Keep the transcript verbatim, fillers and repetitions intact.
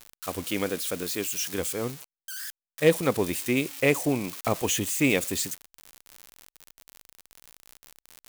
από κύματα της φαντασίας των συγγραφέων, έχουν αποδειχθεί, έχουν αποσυρθεί αυτές οι